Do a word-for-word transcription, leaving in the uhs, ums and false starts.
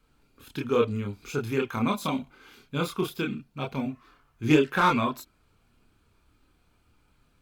w tygodniu przed Wielkanocą. W związku z tym na tą Wielkanoc